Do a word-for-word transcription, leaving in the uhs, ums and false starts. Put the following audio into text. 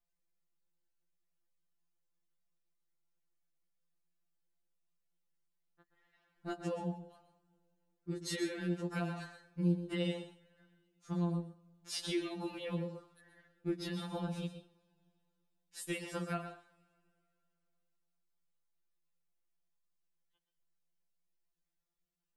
あと、宇宙とかに行って、その地球のゴミを宇宙の方に捨てるとか、